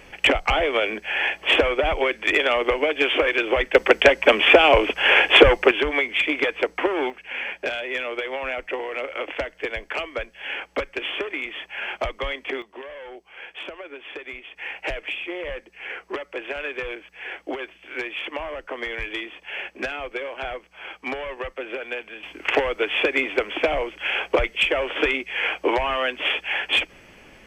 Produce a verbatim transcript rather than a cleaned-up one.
to island, so that would, you know, the legislators like to protect themselves, so presuming she gets approved, uh, you know, they won't have to affect an incumbent, but the cities are going to grow. Some of the cities have shared representatives with the smaller communities. Now they'll have more representatives for the cities themselves, like Chelsea, Lawrence,